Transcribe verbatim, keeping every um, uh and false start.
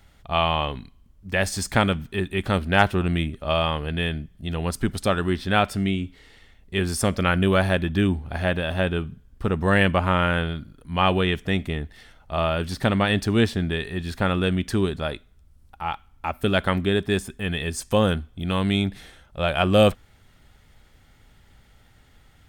um, that's just kind of, it, it comes natural to me. Um, and then, you know, once people started reaching out to me, it was just something I knew I had to do. I had to, I had to put a brand behind my way of thinking. Uh, it was just kind of my intuition that it just kind of led me to it. Like, I, I feel like I'm good at this and it's fun. You know what I mean? Like, I love